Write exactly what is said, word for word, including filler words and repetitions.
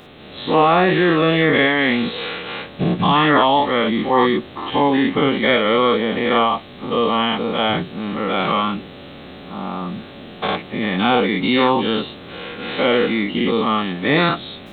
Slide your linear bearings on your alt-red before you before we put it together. Look at it off the line of the back and put it back on. Um, again, not a big deal, just better you keep it on in advance.